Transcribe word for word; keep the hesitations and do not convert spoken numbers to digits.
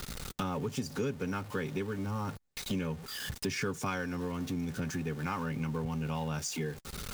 uh, which is good, but not great. They were not, you know, the surefire number one team in the country. They were not ranked number one at all last year.